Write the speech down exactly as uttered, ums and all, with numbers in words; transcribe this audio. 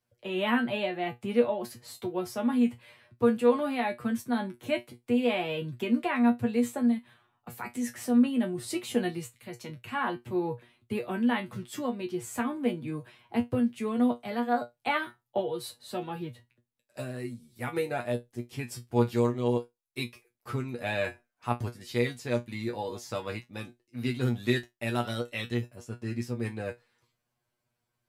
æren af at være dette års store sommerhit. Buongiorno her er kunstneren Kid. Det er en genganger på listerne, og faktisk så mener musikjournalist Christian Karl på det online kulturmedie Soundvenue, at Buongiorno allerede er årets sommerhit. Uh, jeg mener, at Kids Buongiorno ikke kun uh, har potentiale til at blive årets sommerhit, men i virkeligheden lidt allerede er det. Altså, det er ligesom en... Uh,